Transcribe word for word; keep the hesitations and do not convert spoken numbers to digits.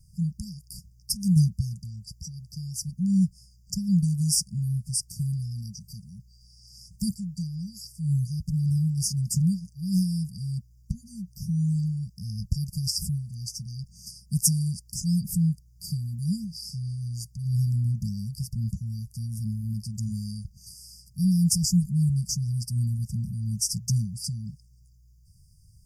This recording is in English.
Welcome back to the Note Bad Dogs podcast with me, Tom Davis, America's Canine Educator. Thank you guys for hopping on here and listening to me. I have a pretty cool uh, podcast for you guys today. It's a client from Canada. He's bringing home a new dog. He's been proactive and wanted to do a online session with me to make sure that he's doing everything he needs to do. So,